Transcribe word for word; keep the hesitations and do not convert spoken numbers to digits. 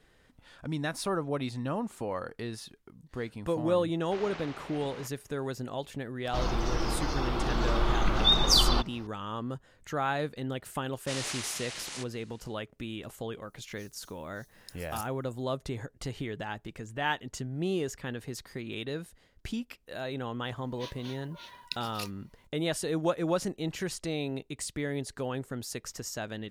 I mean, that's sort of what he's known for, is breaking but form. But, Will, you know what would have been cool is if there was an alternate reality where the Super Nintendo had, like, a C D ROM drive, and, like, Final Fantasy six was able to, like, be a fully orchestrated score. Yeah. Uh, I would have loved to, to hear that, because that, to me, is kind of his creative peak, uh, you know, in my humble opinion. Um, and yes, it, w- it was an interesting experience going from six to seven. It